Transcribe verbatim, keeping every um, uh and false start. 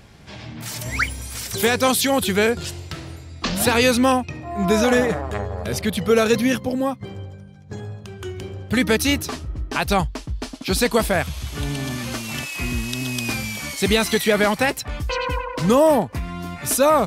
Fais attention, tu veux? Sérieusement? Désolé. Est-ce que tu peux la réduire pour moi? Plus petite? Attends, je sais quoi faire. C'est bien ce que tu avais en tête? Non! Ça!